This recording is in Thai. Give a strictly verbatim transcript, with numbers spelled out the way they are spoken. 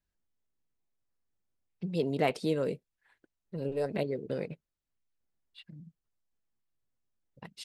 เห็นมีหลายที่เลยเออเลือกได้เยอะเลยใช่